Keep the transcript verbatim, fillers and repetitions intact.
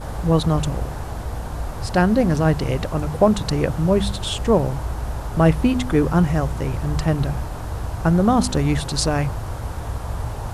was not all. Standing as I did on a quantity of moist straw, my feet grew unhealthy and tender, and the master used to say,